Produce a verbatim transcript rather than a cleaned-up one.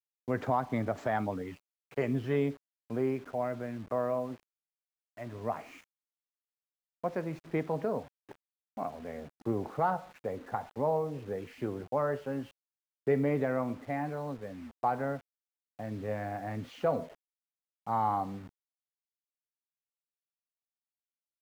we're talking the families, Kinsey, Lee, Corbin, Burroughs, and Rush. What did these people do? Well, they grew crops, they cut roads, they shoed horses, they made their own candles and butter and, uh, and soap. Um,